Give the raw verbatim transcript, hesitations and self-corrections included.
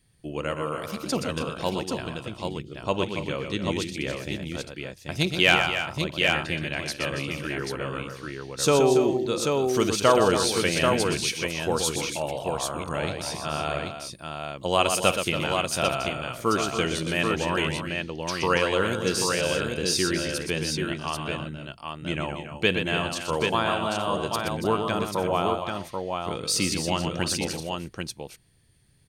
whatever. I think it's open to the public now. Open to the public now. The public can go. It didn't used to be. I think. Didn't used to be. I think. I think. Yeah. I think. Yeah. Entertainment Expo E three or whatever. Three or whatever. So, so for the Star Wars fans, which of course we all are, right? Uh, a lot of stuff came. A lot of stuff came out. First, there's the Mandalorian trailer. This trailer, the series has been on, on you know, been announced for a while now. That's been worked on for a while. Season one, principal one, principal.